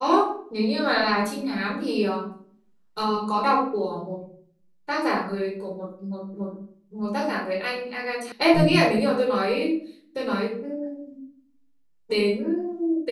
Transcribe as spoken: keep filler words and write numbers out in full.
Nếu như mà là trinh thám thì ờ, ờ, có đọc của một tác giả người của một một một một tác giả người Anh, Agatha. Em tôi nghĩ là nếu như mà tôi nói tôi nói đến